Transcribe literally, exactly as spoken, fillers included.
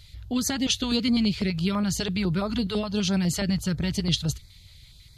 U sedištu Ujedinjenih regiona Srbije u Beogradu održana je sednica predsjedništva